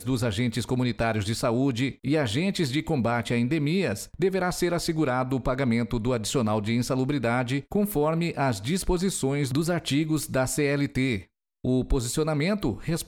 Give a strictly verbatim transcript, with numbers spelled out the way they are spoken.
dos agentes comunitários de saúde e agentes de combate a endemias, deverá ser assegurado o pagamento do adicional de insalubridade conforme as disposições dos artigos da C L T. O posicionamento responde